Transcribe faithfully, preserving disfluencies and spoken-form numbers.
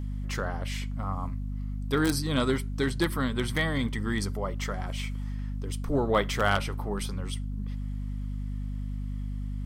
trash. Um, there is, you know, there's there's different, there's varying degrees of white trash. There's poor white trash, of course, and there's